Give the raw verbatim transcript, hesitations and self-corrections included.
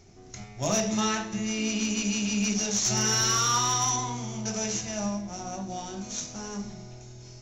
What might be the sound of a shell I once found?